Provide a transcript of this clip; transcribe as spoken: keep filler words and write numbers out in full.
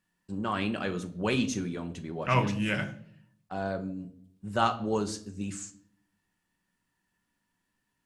nine, I was way too young to be watching oh, it. Oh, yeah. Um, that was the... F